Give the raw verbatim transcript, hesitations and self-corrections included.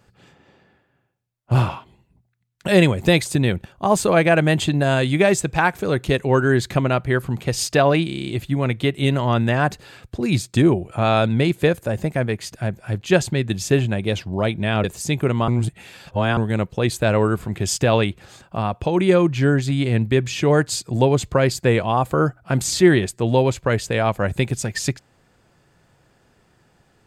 Oh. Anyway, thanks to Noon. Also, I got to mention, uh, you guys, the pack filler kit order is coming up here from Castelli. If you want to get in on that, please do. Uh, May fifth, I think I've, ex- I've I've just made the decision, I guess, right now. At Cinco de Mayo, we're going to place that order from Castelli. Uh, Podio, jersey, and bib shorts, lowest price they offer. I'm serious, the lowest price they offer. I think it's like six.